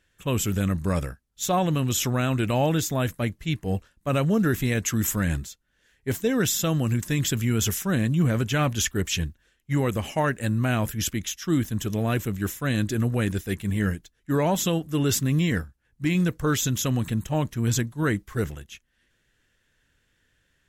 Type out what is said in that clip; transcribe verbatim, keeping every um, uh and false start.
closer than a brother. Solomon was surrounded all his life by people, but I wonder if he had true friends. If there is someone who thinks of you as a friend, you have a job description. You are the heart and mouth who speaks truth into the life of your friend in a way that they can hear it. You're also the listening ear. Being the person someone can talk to is a great privilege.